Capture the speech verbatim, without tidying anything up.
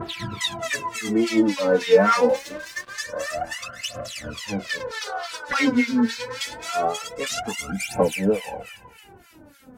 What do you mean by the owl? Uh, I think it's a fighting uh, instrument of war.